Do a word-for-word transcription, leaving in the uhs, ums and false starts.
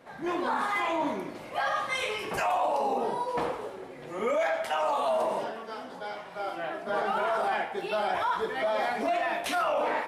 Nhưng mà không đâu đâu. Get back, get back, get back, get back.